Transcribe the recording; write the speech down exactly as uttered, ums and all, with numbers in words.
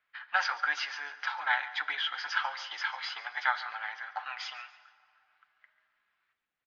那首歌其实后来就被说是抄袭，抄袭那个叫什么来着，空心。